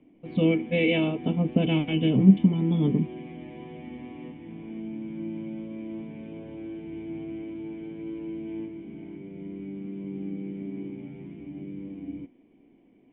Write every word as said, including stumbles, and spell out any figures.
zor veya daha zararlı onu tam anlamadım.